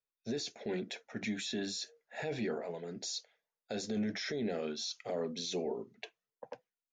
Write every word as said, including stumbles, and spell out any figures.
This point produces heavier elements as the neutrinos are absorbed.